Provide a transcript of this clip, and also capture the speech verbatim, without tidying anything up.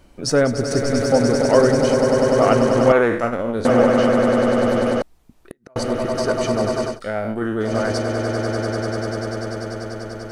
say I'm particularly fond of orange, and the way they've done it on this watch, it does look exceptional. Um, really, really nice.